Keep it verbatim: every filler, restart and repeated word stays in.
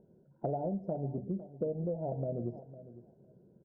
Allein seine Gedichtbände haben eine